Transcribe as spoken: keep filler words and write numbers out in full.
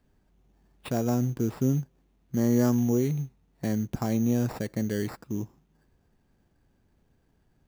Jalan Dusun, Mariam Way and Pioneer Secondary School.